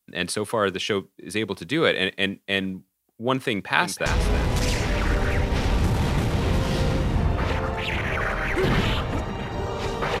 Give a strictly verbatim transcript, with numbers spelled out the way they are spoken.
And so far, the show is able to do it. And and and one thing past that.